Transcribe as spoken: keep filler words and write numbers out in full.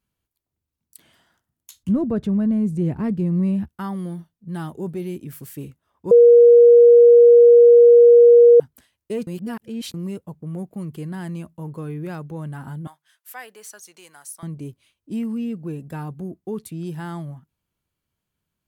N'ụbọchị Wenesde, a ga-enwe anwụ na obere ifufe. Echi ga-enwe okpomọkụ nke naanị ogo iri abụọ na anọ. Fraịde, Satọde na Sọnde, ihu igwe ga-abụ otu ihe ahụ.